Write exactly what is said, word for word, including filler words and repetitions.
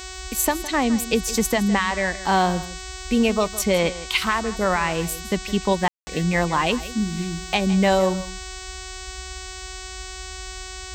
sometimes it's just a matter of being able to categorize the people that are in your life mm-hmm. and know